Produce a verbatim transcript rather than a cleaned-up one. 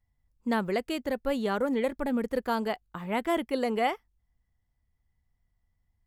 நான் விளக்கேத்தறப்ப யாரோ நிழற்படம் எடுத்திருக்காங்க, அழகா இருக்குல்லங்க.